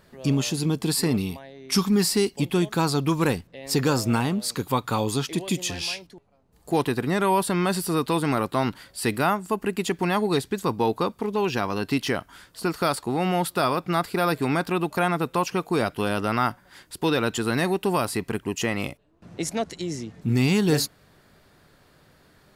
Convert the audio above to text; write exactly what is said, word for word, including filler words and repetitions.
Имаше земетресение. Чухме се и той каза: добре, сега знаем с каква кауза ще тичаш. Клод е тренирал осем месеца за този маратон. Сега, въпреки че понякога изпитва болка, продължава да тича. След Хасково му остават над хиляда километра до крайната точка, която е Адана. Споделя, че за него това си е приключение. Не е лесно.